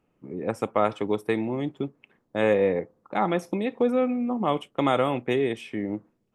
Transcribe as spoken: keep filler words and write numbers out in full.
Essa parte eu gostei muito. É, Ah, mas comi coisa normal, tipo camarão, peixe.